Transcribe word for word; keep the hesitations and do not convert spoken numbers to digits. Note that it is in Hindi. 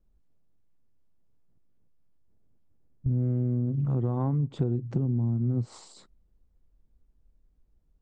हम्म, रामचरितमानस।